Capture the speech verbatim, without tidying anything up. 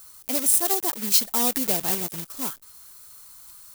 and it was settled that we should all be there by eleven o'clock.